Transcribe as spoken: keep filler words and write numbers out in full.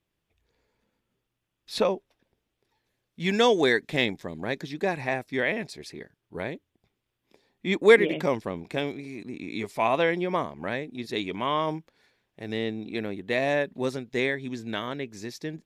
So you know where it came from, right? Because you got half your answers here, right? You, where did it Yes. come from? Come, your father and your mom, right? You say your mom, and then, you know, your dad wasn't there. He was non-existent.